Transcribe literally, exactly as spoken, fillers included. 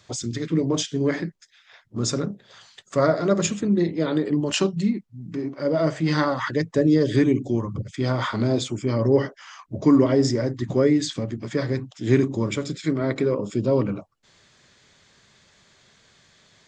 بس لما تيجي تقول الماتش اتنين واحد مثلا. فانا بشوف ان يعني الماتشات دي بيبقى بقى فيها حاجات تانية غير الكوره، بقى فيها حماس وفيها روح وكله عايز يأدي كويس، فبيبقى فيها حاجات غير الكوره. مش عارف تتفق معايا كده في ده ولا لا؟